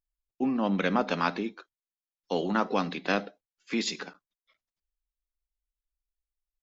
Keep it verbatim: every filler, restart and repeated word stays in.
un nombre matemàtic o una quantitat física.